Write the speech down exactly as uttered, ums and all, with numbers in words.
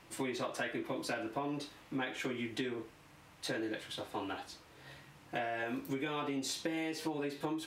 before you start taking pumps out of the pond, make sure you do turn the electrics off on that. Um, regarding spares for all these pumps,